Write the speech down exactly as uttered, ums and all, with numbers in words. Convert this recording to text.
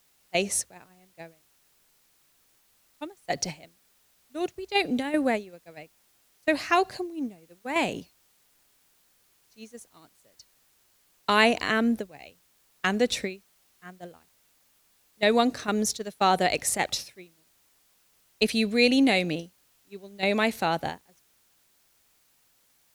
place where I am going." Thomas said to him, "Lord, we don't know where you are going, so how can we know the way?" Jesus answered, "I am the way, and the truth, and the life. No one comes to the Father except through me. If you really know me, you will know my Father as well."